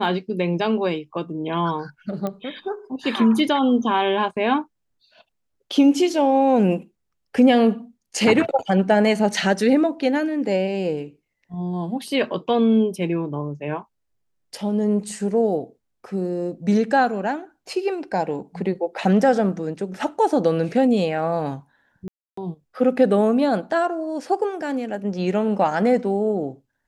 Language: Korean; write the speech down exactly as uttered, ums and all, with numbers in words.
아직도 냉장고에 있거든요. 혹시 김치전 잘 하세요? 김치전 그냥 재료가 간단해서 자주 해 먹긴 하는데 어, 혹시 어떤 재료 넣으세요? 저는 주로 그 밀가루랑 튀김가루 그리고 감자 전분 조금 섞어서 넣는 편이에요. 어, 그렇게 넣으면 따로 소금 간이라든지 이런 거 안 해도